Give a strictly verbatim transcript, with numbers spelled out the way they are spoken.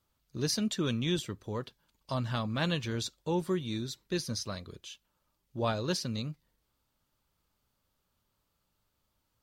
Listen to a news report on how managers overuse business language. While listening,